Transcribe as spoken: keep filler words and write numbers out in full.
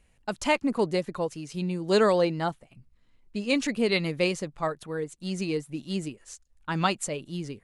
Of technical difficulties, he knew literally nothing. The intricate and evasive parts were as easy as the easiest. I might say easier.